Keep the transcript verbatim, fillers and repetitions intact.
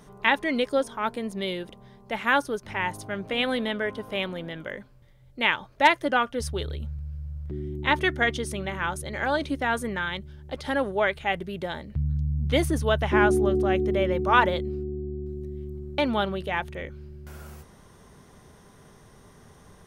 After Nicholas Hawkins moved, the house was passed from family member to family member. Now, back to Doctor Sweely. After purchasing the house in early two thousand nine, a ton of work had to be done. This is what the house looked like the day they bought it, and one week after.